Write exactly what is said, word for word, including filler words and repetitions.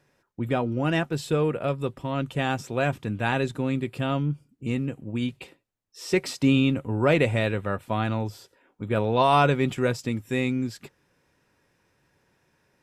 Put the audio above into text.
We've got one episode of the podcast left, and that is going to come in week sixteen, right ahead of our finals. We've got a lot of interesting things.